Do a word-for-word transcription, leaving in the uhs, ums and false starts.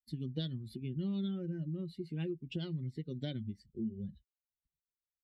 se contaron, no sé qué, no, no, no, no, sí, sí, algo escuchábamos, no sé, contaron, me dice, uh, bueno.